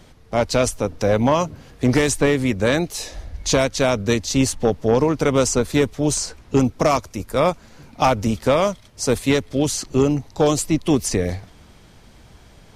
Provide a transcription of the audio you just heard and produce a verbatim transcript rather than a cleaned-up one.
această temă, fiindcă este evident, ceea ce a decis poporul trebuie să fie pus în practică, adică să fie pus în Constituție.